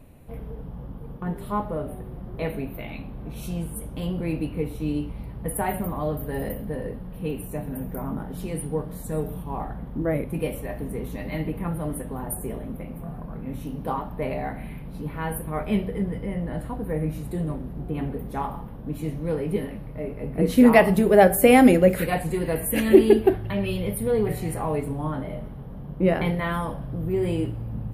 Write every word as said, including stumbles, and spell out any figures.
on top of everything. She's angry because she, aside from all of the, the Kate Stefano drama, she has worked so hard right. to get to that position, and it becomes almost a glass ceiling thing for her. You know, she got there, she has the power, and, and, and on top of everything, she's doing a damn good job. I mean, she's really doing a, a, a good And she job. even got to do it without Sammy. Like She got to do it without Sammy. I mean, it's really what she's always wanted. Yeah. And now, really,